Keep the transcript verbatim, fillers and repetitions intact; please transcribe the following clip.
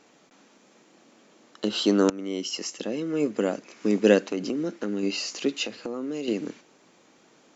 афина, у меня есть сестра и мой брат, мой брат вадима а мою сестру чехова марина